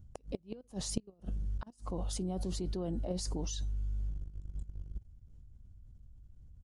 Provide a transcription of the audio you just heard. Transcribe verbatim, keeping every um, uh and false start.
heriotza zigor asko sinatu zituen eskuz.